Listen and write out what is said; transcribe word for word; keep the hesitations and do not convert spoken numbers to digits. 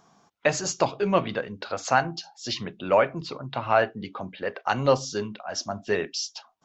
Es ist doch immer wieder interessant, sich mit Leuten zu unterhalten, die komplett anders sind als man selbst.